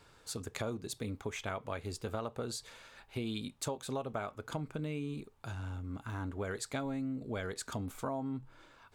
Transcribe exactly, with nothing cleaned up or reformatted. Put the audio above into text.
of the code that's being pushed out by his developers. He talks a lot about the company um, and where it's going, where it's come from.